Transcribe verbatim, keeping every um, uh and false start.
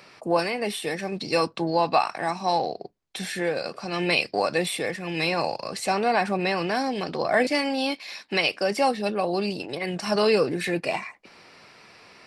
国内的学生比较多吧，然后就是可能美国的学生没有，相对来说没有那么多，而且你每个教学楼里面它都有就是给